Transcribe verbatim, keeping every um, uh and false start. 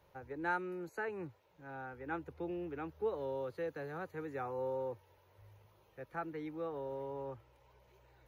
À, Việt Nam xanh, à, Việt Nam tập trung, Việt Nam quốc ở xe tại sao thế bây giờ sẽ tham thì vừa